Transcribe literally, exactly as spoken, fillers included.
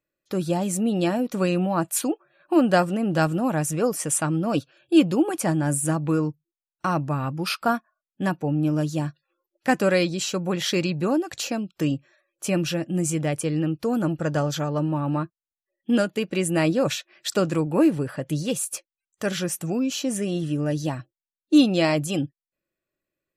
что я изменяю твоему отцу? Он давным-давно развелся со мной и думать о нас забыл. А бабушка, напомнила я, которая еще больше ребенок, чем ты, тем же назидательным тоном продолжала мама. Но ты признаешь, что другой выход есть, торжествующе заявила я. И не один.